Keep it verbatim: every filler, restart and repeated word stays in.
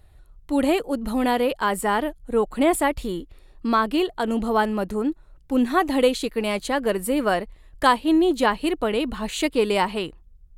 पुढे उद्भवणारे आजार रोखण्यासाठी मागील अनुभवांमधून पुन्हा धडे शिकण्याच्या गरजेवर काहींनी जाहीरपणे भाष्य केले आहे.